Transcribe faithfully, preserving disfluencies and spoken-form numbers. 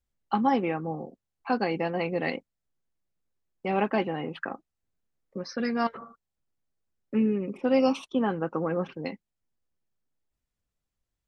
甘エビはもう歯がいらないぐらい柔らかいじゃないですか。でもそれが、うん、それが好きなんだと思いますね。